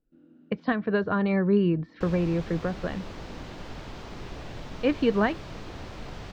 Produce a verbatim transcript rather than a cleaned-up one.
It's time for those on-air reads for Radio Free Brooklyn. If you'd like